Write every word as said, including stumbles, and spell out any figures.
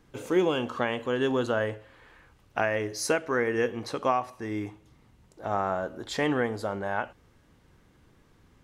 The Freeland crank, what I did was I I separated it and took off the uh, the chain rings on that.